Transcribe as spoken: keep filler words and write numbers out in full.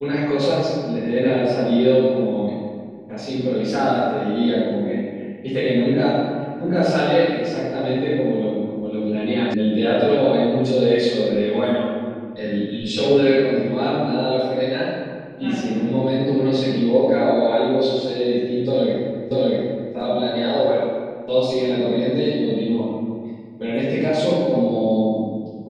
Unas cosas le deben haber salido como casi improvisadas, te diría, como que, viste que nunca, nunca sale exactamente como lo, como lo planeas. En el teatro hay mucho de eso, de bueno, el, el show debe continuar, nada lo frena, y si en un momento uno se equivoca o algo sucede distinto a lo que, a lo que estaba planeado, bueno, todo sigue la corriente y continúa. Pero en este caso, como